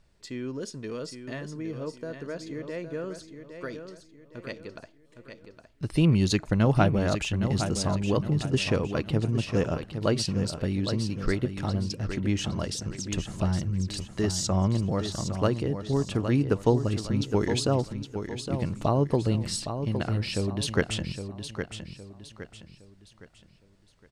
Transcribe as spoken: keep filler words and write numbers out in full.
to listen to us, and we hope that the rest of your day goes great. Okay, goodbye. Okay, goodbye. The theme music for No Highway Option is the song Welcome to the Show by Kevin MacLeod, licensed by using the Creative Commons Attribution License. To find this song and more songs like it, or to read the full license for yourself, you can follow the links in our show description.